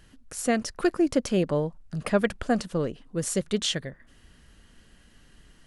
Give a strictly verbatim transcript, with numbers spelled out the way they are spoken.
Sent quickly to table and covered plentifully with sifted sugar.